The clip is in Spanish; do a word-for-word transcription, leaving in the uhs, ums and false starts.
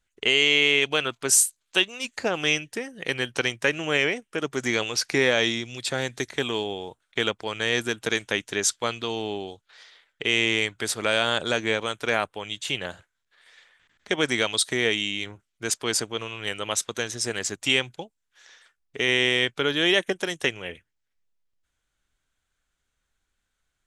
Eh, bueno, pues técnicamente en el treinta y nueve, pero pues digamos que hay mucha gente que lo, que lo pone desde el treinta y tres cuando eh, empezó la, la guerra entre Japón y China, que pues digamos que ahí después se fueron uniendo más potencias en ese tiempo. Eh, pero yo diría que el treinta y nueve.